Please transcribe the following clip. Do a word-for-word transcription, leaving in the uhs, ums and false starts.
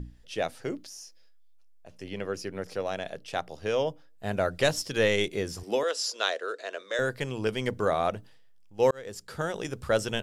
Jeff Hoops at the University of North Carolina at Chapel Hill. And our guest today is Laura Snyder, an American living abroad. Laura is currently the president